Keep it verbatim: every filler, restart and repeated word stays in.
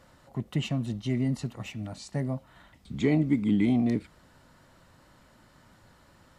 roku tysiąc dziewięćset osiemnastego. Dzień wigilijny